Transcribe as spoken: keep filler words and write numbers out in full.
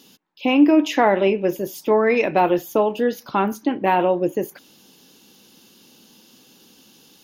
Tango Charlie was a story about a soldier's constant battle with his